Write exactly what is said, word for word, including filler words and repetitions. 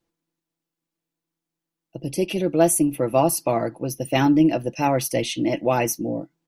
A particular blessing for Vosburgh was the founding of the power station at Wiesmoor.